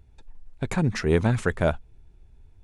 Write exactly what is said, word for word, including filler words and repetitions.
a country of Africa.